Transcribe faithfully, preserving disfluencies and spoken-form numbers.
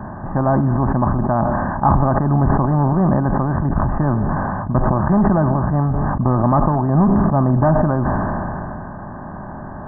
השאלה היא זו שמחליטה אך ורק אילו מסרים עוברים, אלה צריך להתחשב בצרכים של האזרחים, ברמת האוריינות והמידע של האזרחים.